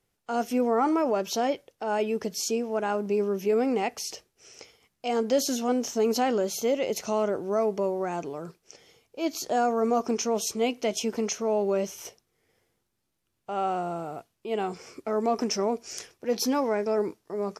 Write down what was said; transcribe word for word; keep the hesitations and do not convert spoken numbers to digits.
Uh, if you were on my website, uh, you could see what I would be reviewing next. And this is one of the things I listed. It's called a Robo Rattler. It's a remote control snake that you control with, uh, you know, a remote control. But it's no regular remote